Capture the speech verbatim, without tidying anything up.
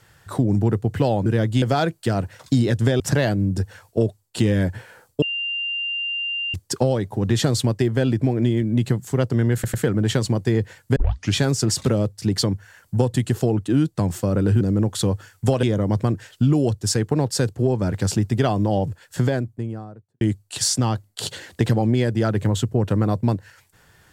kon både på plan reagerar verkar i ett väl trend och, eh, och A I K. Det känns som att det är väldigt många, ni, ni kan få rätta mig om jag är fel, men det känns som att det är väldigt känselspröt liksom, vad tycker folk utanför eller hur, men också vad det är om att man låter sig på något sätt påverkas lite grann av förväntningar, tryck, snack, det kan vara media, det kan vara supporter, men att man